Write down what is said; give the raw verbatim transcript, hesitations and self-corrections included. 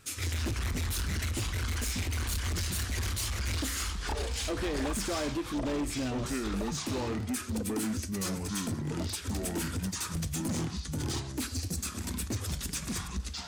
Okay, let's try a different bass now. Okay, let's try a different bass now. Okay, let's try a different bass now.